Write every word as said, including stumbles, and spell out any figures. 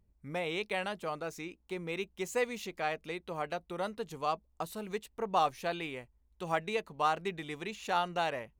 ਮੈਂ ਇਹ ਕਹਿਣਾ ਚਾਹੁੰਦਾ ਸੀ ਕਿ ਮੇਰੀ ਕਿਸੇ ਵੀ ਸ਼ਿਕਾਇਤ ਲਈ ਤੁਹਾਡਾ ਤੁਰੰਤ ਜਵਾਬ ਅਸਲ ਵਿੱਚ ਪ੍ਰਭਾਵਸ਼ਾਲੀ ਹੈ। ਤੁਹਾਡੀ ਅਖ਼ਬਾਰ ਦੀ ਡਿਲੀਵਰੀ ਸ਼ਾਨਦਾਰ ਹੈ।